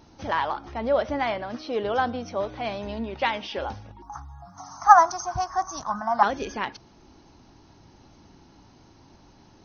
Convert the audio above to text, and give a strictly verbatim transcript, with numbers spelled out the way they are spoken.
起来了，感觉我现在也能去流浪地球参演一名女战士了。看完这些黑科技，我们来了解一下